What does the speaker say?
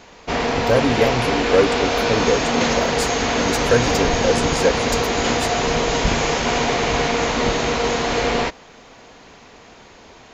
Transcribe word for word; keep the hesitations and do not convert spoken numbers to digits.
Daddy Yankee wrote or co-wrote all tracks and is credited as executive producer.